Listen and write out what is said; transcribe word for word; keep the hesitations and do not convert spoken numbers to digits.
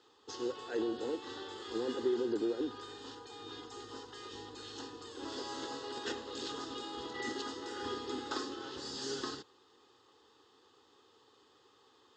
That's what I don't want. I want to be able to go in.